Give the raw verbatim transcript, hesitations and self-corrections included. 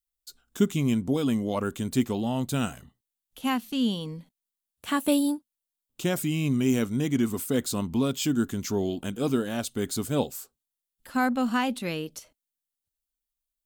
Cooking in boiling water can take a long time. Caffeine. 咖啡因 Caffeine may have negative effects on blood sugar control and other aspects of health. Carbohydrate.